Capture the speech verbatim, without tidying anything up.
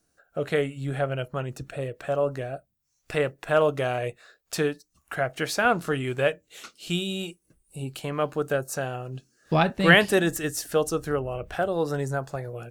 Okay, you have enough money to pay a pedal guy, pay a pedal guy to craft your sound for you. That he he came up with that sound. Well, I think, granted, it's it's filtered through a lot of pedals, and he's not playing a lot of